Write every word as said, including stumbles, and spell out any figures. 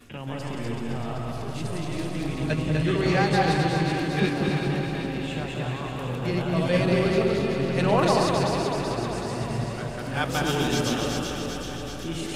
And your reaction in order. Absolutely.